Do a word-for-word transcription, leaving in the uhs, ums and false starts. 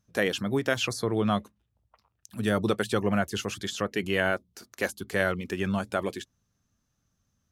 teljes megújításra szorulnak. Ugye a budapesti agglomerációs vasúti stratégiát kezdtük el, mint egy ilyen nagy távlati